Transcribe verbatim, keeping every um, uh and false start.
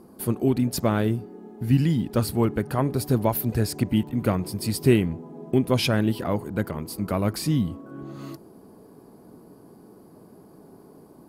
von Odin zwei, Willi, das wohl bekannteste Waffentestgebiet im ganzen System und wahrscheinlich auch in der ganzen Galaxie.